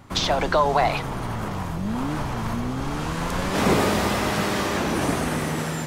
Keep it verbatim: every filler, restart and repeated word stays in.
Show to go away.